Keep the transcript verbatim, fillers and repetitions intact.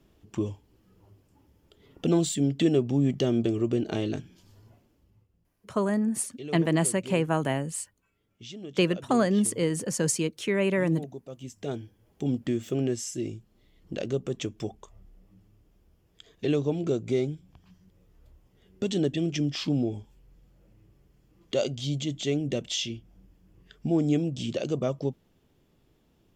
Puro. Penong sumtu na buyu dambeng Robben Island. Pullins and Vanessa K. Valdez. David Pullins is associate curator in the Pakistan. Pumtu fengna se daga pachopok. Elo gomga gang. Patana pyang jum chumo. Da gije jeng dapchi. Mo nyem gi daga bakwo